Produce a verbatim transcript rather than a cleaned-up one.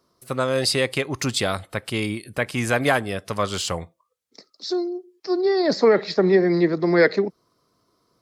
Zastanawiam się, jakie uczucia takiej, takiej zamianie towarzyszą. To nie są jakieś tam, nie wiem, nie wiadomo jakie